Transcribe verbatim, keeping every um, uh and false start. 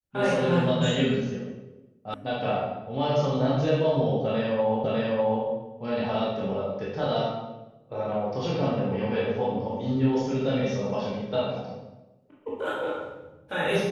で、それでまた言うんですよ。なんか、お前はその何千万もお金を、お金を親に払ってもらって、ただ、あの、図書館でも読める本の引用するためにその場所に行ったのかと。はい。